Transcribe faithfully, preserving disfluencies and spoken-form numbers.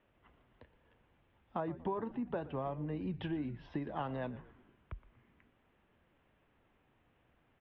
Ai bwrdd i bedwar neu i dri sydd angen?